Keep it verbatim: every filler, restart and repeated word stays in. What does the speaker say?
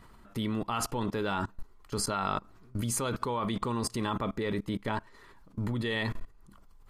týmu, aspoň teda čo sa výsledkov a výkonnosti na papieri týka, bude